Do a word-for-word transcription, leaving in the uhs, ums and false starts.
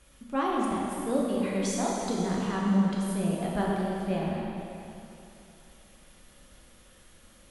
Surprised that Sylvia herself did not have more to say about the affair.